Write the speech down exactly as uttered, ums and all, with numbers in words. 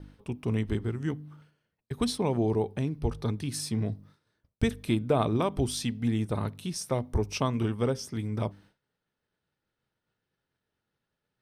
tutto nei pay-per-view. E questo lavoro è importantissimo perché dà la possibilità a chi sta approcciando il wrestling da